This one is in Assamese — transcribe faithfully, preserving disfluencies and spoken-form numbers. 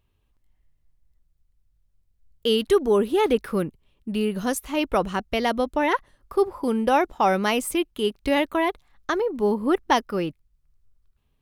এইটো বঢ়িয়া দেখোন! দীৰ্ঘস্থায়ী প্ৰভাৱ পেলাব পৰা খুব সুন্দৰ ফৰ্মাইচীৰ কে'ক তৈয়াৰ কৰাত আমি বহুত পাকৈত।